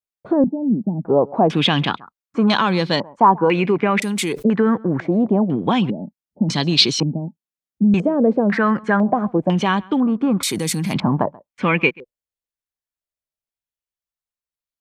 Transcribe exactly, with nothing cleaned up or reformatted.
碳酸锂价格快速上涨，今年二月份价格一度飙升至一吨五十一点五万元，创下历史新高。锂价的上升将大幅增加动力电池的生产成本，从而给